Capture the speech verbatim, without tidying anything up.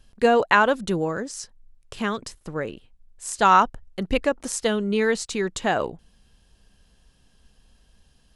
Go out of doors, count three. Stop and pick up the stone nearest to your toe.